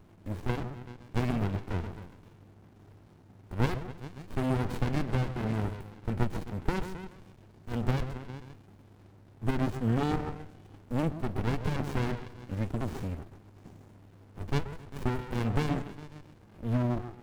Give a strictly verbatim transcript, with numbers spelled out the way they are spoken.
You say, very manifold. Right? So you have studied that in your control system course, and that there is no link to the right hand side is equal to zero. Okay? So, and then you